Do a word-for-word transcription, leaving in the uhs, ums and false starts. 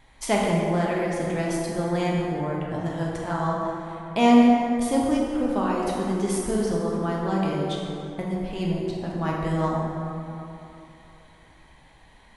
Second letter is addressed to the landlord of the hotel and simply provides for the disposal of my luggage and the payment of my bill.